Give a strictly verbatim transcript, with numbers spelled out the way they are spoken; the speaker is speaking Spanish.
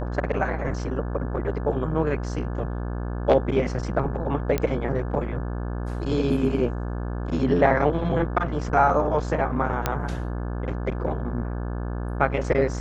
O sea que la, en sí, los, el pollo tipo unos nuggetsitos o piececitas un poco más pequeñas de pollo y, y le hagan un empanizado, o sea, más este con para que se